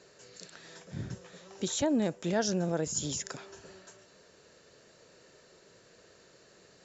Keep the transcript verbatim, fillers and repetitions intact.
песчаные пляжи новороссийска